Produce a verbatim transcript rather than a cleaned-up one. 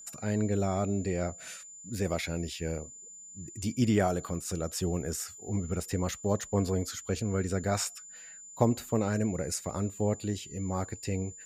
eingeladen, der sehr wahrscheinlich äh, die ideale Konstellation ist, um über das Thema Sportsponsoring zu sprechen, weil dieser Gast kommt von einem oder ist verantwortlich im Marketing